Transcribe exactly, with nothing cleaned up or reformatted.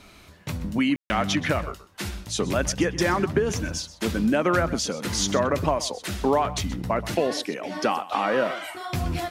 We've got you covered. So let's get down to business with another episode of Startup Hustle, brought to you by Fullscale dot io.